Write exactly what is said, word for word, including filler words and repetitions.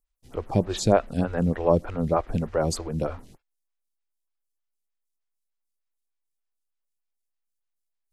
I'll publish that, and then it'll open it up in a browser window.